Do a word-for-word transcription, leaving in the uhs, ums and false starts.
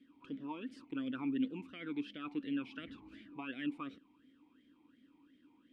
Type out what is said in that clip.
Truppholz, genau, da haben wir eine Umfrage gestartet in der Stadt, weil einfach